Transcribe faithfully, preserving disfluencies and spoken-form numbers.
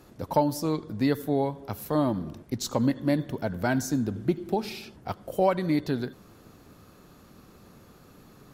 The Council therefore affirmed its commitment to advancing the Big Push, a coordinated